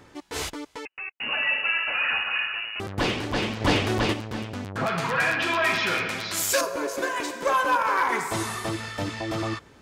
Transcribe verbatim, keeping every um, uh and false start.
Congratulations! Super Smash Brothers!